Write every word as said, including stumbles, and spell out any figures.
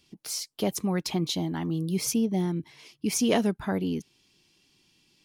gets more attention. I mean, you see them, you see other parties